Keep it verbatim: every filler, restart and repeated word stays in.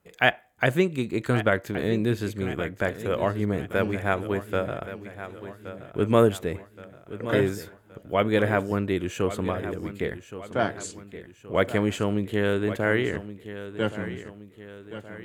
I I think it, it comes back to, and this is me, like back to the argument that we have with uh with Mother's Day, is why we gotta have one day to show somebody that we care. Facts. Why can't we show them we care the entire year? Definitely.